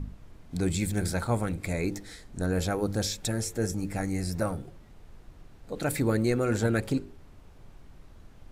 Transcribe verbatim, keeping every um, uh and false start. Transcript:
Do dziwnych zachowań Kate należało też częste znikanie z domu. Potrafiła niemalże na kilka